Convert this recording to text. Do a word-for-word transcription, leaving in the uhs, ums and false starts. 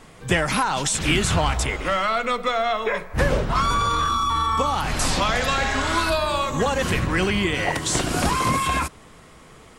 Their house is haunted. Annabelle! But... I like oolong! What if it really is?